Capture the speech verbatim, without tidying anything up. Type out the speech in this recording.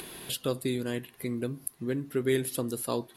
In the rest of the United Kingdom, wind prevails from the south.